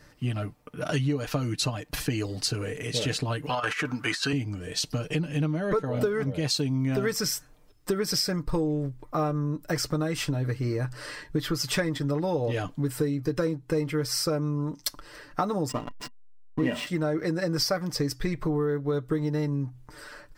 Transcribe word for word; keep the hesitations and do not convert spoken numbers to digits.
you know, a U F O type feel to it. It's yeah. just like, well, I shouldn't be seeing this. But in in America, I'm, there, I'm guessing uh, there is a there is a simple um, explanation over here, which was a change in the law yeah. with the the da- dangerous um, animals act. Which yeah. you know, in the, in the seventies, people were were bringing in